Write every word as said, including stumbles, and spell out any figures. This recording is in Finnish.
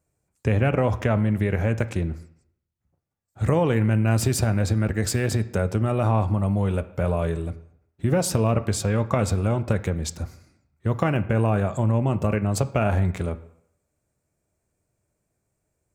Tehdä rohkeammin virheitäkin. Rooliin mennään sisään esimerkiksi esittäytymällä hahmona muille pelaajille. Hyvässä larpissa jokaiselle on tekemistä. Jokainen pelaaja on oman tarinansa päähenkilö.